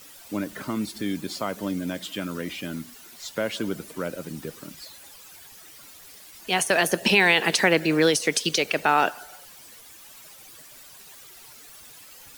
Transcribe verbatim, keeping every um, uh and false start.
when it comes to discipling the next generation, especially with the threat of indifference? Yeah, so as a parent, I try to be really strategic about